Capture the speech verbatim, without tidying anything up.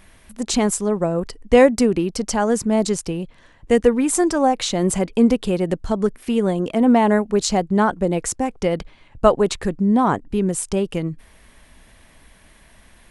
The Chancellor wrote, "Their duty to tell His Majesty that the recent elections had indicated the public feeling in a manner which had not been expected, but which could not be mistaken."